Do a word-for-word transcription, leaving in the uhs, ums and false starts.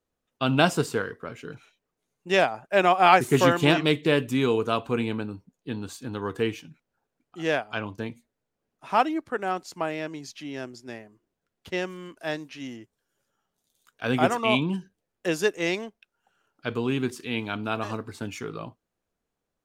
unnecessary pressure. Yeah, and I because firmly... you can't make that deal without putting him in in the in the rotation. Yeah, I don't think. How do you pronounce Miami's G M's name? Kim Ng. I think it's I don't Ing. Know. Is it Ing? I believe it's Ing. I'm not one hundred percent sure though.